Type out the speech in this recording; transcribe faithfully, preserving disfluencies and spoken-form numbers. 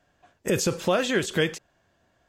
It's a pleasure. It's great to